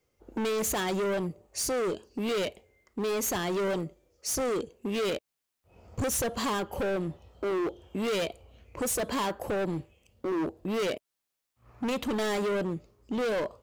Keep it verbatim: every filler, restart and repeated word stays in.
เมษายน四月เมษายน四月พฤษภาคม五月พฤษภาคม五月มิถุนายน六